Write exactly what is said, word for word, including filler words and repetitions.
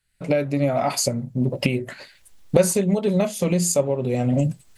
هتلاقي الدنيا احسن بكتير. بس الموديل نفسه لسه برضه يعني